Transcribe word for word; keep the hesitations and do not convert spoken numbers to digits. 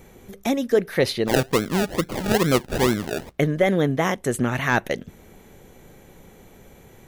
Any good Christian will think, you have to make praises. And then when that does not happen,